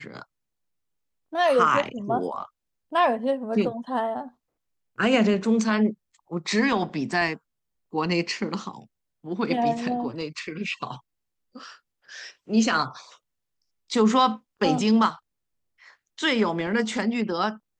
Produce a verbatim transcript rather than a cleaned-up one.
那有些什么？那有些什么中餐啊？哎呀，这个中餐我只有比在国内吃的好，不会比在国内吃的少。你想，就说北京吧，嗯、最有名的全聚德